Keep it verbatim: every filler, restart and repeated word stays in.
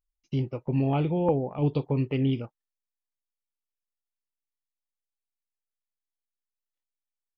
distinto, como algo autocontenido.